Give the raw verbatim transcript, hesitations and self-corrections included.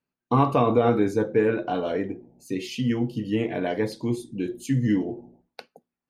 Entendant des appels à l'aide, c'est Chiyo qui vient à la rescousse de Tsuguo.